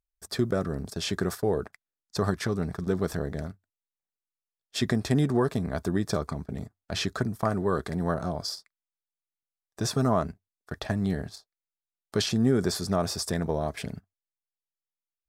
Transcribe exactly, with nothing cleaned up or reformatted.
with two bedrooms that she could afford so her children could live with her again. She continued working at the retail company as she couldn't find work anywhere else. This went on for ten years, but she knew this was not a sustainable option.